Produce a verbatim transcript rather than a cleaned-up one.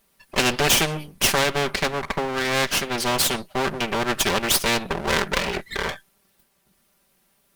In addition, tribochemical reaction is also important in order to understand the wear behavior.